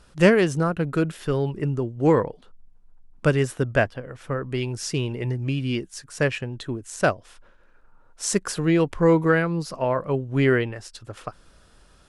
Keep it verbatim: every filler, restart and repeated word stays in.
There is not a good film in the world, but is the better for being seen in immediate succession to itself. Six reel programs are a weariness to the flesh.